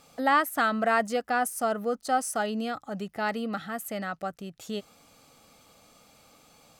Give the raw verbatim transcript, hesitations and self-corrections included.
पाला साम्राज्यका सर्वोच्च सैन्य अधिकारी महासेनापति थिए।